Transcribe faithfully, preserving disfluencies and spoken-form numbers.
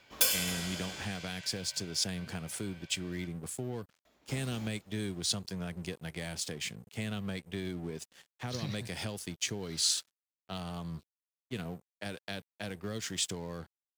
and you don't have access to the same kind of food that you were eating before, can I make do with something that I can get in a gas station? Can I make do with, how do I make a healthy choice, um, you know, at, at, at a grocery store